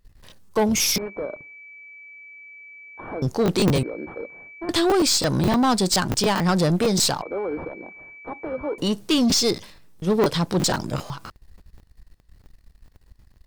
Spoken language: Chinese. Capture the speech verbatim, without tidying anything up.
供需的很固定的原则。那它为什么要冒着涨价然后人变少的危险呢？它背后一定是，如果它不涨的话，